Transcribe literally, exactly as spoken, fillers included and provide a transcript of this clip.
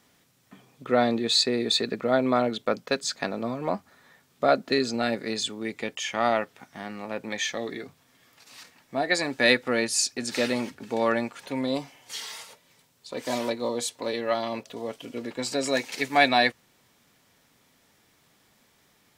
grind you see, you see the grind marks, but that's kinda normal. But this knife is wicked sharp, and let me show you. Magazine paper, it's, it's getting boring to me. So I kinda like always play around to what to do, because there's like, if my knife